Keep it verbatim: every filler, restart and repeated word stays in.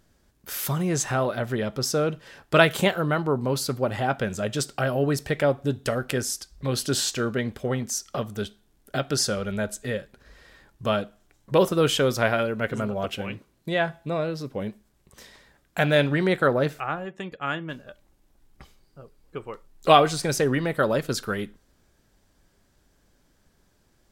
funny as hell every episode, but I can't remember most of what happens. I just, I always pick out the darkest, most disturbing points of the episode, and that's it. But both of those shows I highly recommend watching. Yeah, no, that is the point. And then Remake Our Life. I think I'm an... Oh, go for it. Oh, I was just going to say Remake Our Life is great.